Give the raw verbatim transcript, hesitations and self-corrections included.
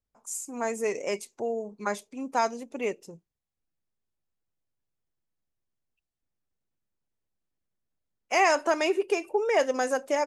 mas é, é tipo mais pintado de preto. É, eu também fiquei com medo, mas até